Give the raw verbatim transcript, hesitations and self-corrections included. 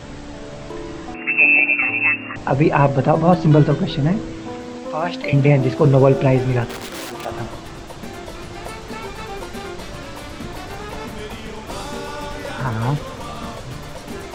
अभी आप बताओ, बहुत सिंपल सा क्वेश्चन है, फर्स्ट इंडियन जिसको नोबेल प्राइज मिला था। हाँ